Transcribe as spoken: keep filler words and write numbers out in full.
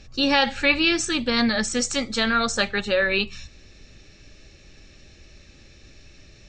He had previously been Assistant General Secretary